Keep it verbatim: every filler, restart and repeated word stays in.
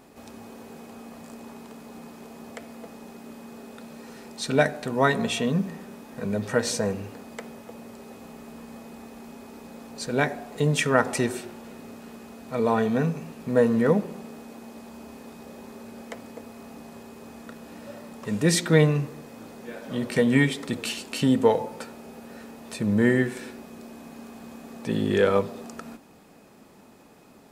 Select the right machine and then press send. Select interactive alignment manual. In this screen, you can use the key keyboard to move the uh,